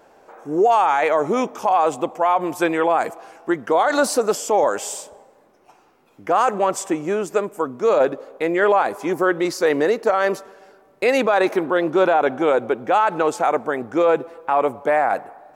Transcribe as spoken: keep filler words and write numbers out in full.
why or who caused the problems in your life. Regardless of the source, God wants to use them for good in your life. You've heard me say many times, anybody can bring good out of good, but God knows how to bring good out of bad.